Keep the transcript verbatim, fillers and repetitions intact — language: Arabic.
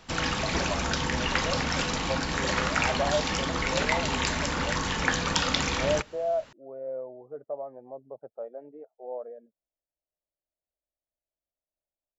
واسع، و- وغير طبعا المطبخ التايلاندي حوار يعني.